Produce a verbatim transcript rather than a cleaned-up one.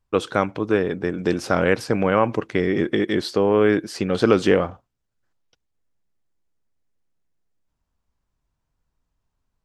los campos de- del del saber se muevan porque eh, esto, eh, si no se los lleva.